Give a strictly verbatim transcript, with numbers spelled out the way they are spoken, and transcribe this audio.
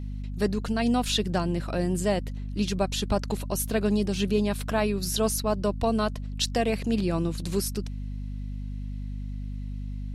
Według najnowszych danych O N Z liczba przypadków ostrego niedożywienia w kraju wzrosła do ponad czterech milionów dwustu tysięcy.